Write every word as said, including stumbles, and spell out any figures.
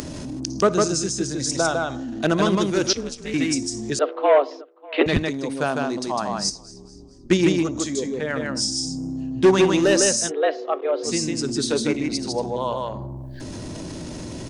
Brothers and sisters in Islam, and among the virtuous deeds is of course connecting your family ties, being good to your parents, doing less and less of your sins and disobedience to Allah.